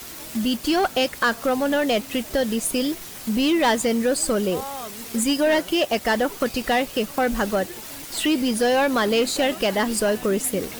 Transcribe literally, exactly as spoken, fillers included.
দ্বিতীয় এক আক্ৰমণৰ নেতৃত্ব দিছিল বীৰ ৰাজেন্দ্ৰ চোলে, যিগৰাকীয়ে একাদশ শতিকাৰ শেষৰ ভাগত শ্ৰী বিজয়ৰ মালয়েছিয়াৰ কেদাহ জয় কৰিছিল।